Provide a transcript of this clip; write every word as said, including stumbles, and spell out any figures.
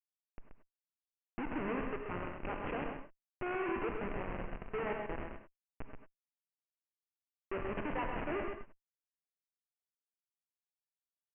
Introduction.